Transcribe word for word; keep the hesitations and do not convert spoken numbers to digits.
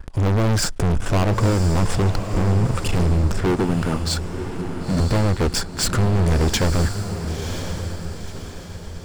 Always the methodical, muffled boom of cannon through the windows, and the delegates screaming at each other.